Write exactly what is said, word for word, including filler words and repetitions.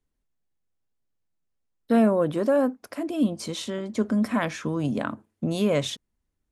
对，我觉得看电影其实就跟看书一样，你也是。